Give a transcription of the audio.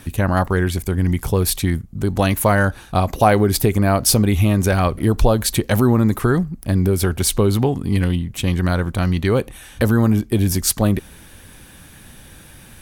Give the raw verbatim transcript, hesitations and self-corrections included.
The camera operators, if they're going to be close to the blank fire, uh, plywood is taken out. Somebody hands out earplugs to everyone in the crew, and those are disposable. You know, you change them out every time you do it. Everyone, it is explained